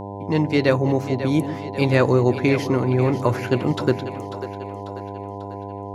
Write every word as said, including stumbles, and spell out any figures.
Begegnen wir der Homophobie in der Europäischen Union auf Schritt und Tritt.